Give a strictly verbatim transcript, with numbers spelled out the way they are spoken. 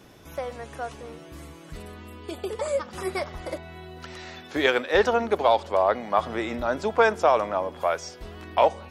Fellmetkotten. Für Ihren älteren Gebrauchtwagen machen wir Ihnen einen super Entzahlungnahmepreis. Auch